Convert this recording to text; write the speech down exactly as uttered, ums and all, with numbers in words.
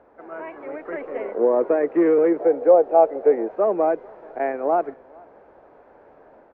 Thank you. We appreciate it. Well, thank you. We've enjoyed talking to you so much, and lots of...